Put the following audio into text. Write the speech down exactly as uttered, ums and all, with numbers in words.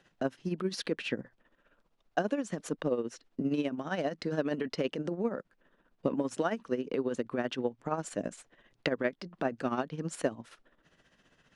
of Hebrew Scripture. Others have supposed Nehemiah to have undertaken the work, but most likely it was a gradual process, directed by God himself.